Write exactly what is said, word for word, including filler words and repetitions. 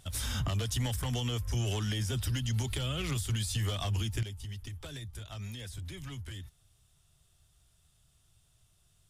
Un bâtiment flambant neuf pour les ateliers du bocage. Celui-ci va abriter l'activité palette amenée à se développer.